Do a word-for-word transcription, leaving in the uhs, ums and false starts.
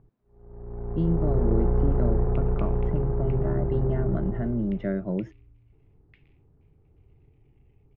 邊個會知道北角清風街邊間雲吞麵最好食